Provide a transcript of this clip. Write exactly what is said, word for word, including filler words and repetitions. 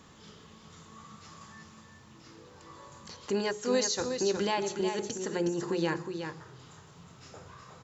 ты меня слышал не блядь не записывай нихуя